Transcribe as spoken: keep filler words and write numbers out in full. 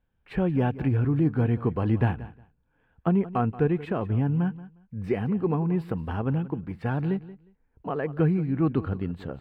छ यात्रीहरूले गरेको बलिदान अनि अन्तरिक्ष अभियानमा ज्यान गुमाउने सम्भावनाको विचारले मलाई गहिरो दुःख दिन्छ।